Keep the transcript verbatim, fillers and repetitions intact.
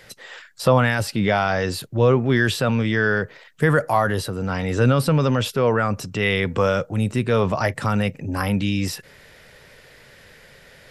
So I want to ask you guys, what were some of your favorite artists of the nineties? I know some of them are still around today, but when you think of iconic nineties